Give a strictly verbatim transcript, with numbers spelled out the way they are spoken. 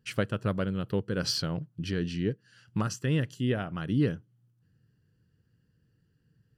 a gente vai estar trabalhando na tua operação, dia a dia, mas tem aqui a Maria...